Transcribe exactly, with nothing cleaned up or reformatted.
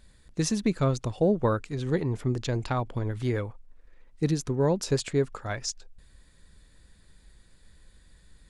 This is because the whole work is written from the Gentile point of view. It is the world's history of Christ.